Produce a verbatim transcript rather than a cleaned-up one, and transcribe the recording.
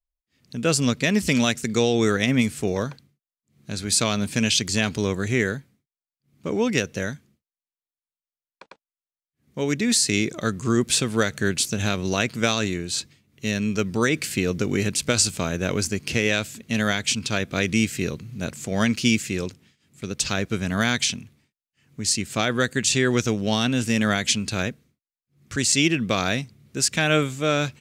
It doesn't look anything like the goal we were aiming for, as we saw in the finished example over here, but we'll get there. What we do see are groups of records that have like values in the break field that we had specified. That was the K F interaction type I D field, that foreign key field for the type of interaction. We see five records here with a one as the interaction type, preceded by this kind of uh,